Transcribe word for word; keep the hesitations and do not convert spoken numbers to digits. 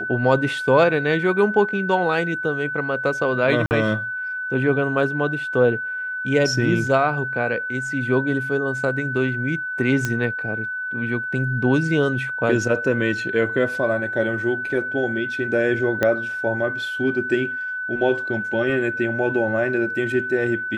o modo história, né? Joguei um pouquinho do online também pra matar a saudade, mas Aham, tô jogando mais o modo história. E é sim. bizarro, cara. Esse jogo ele foi lançado em dois mil e treze, né, cara? O jogo tem doze anos quase. Exatamente, é o que eu ia falar, né, cara? É um jogo que atualmente ainda é jogado de forma absurda. Tem o modo campanha, né? Tem o modo online, ainda tem o G T R P.